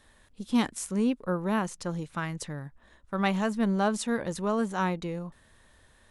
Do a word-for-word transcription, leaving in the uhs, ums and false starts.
He can't sleep or rest till he finds her, for my husband loves her as well as I do.